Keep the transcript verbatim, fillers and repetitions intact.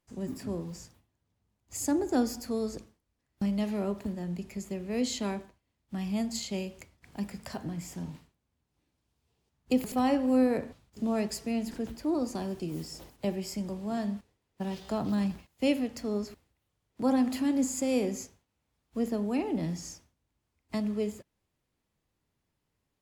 with tools. Some of those tools, I never open them because they're very sharp. My hands shake. I could cut myself. If I were more experienced with tools, I would use every single one. But I've got my favorite tools. What I'm trying to say is, with awareness and with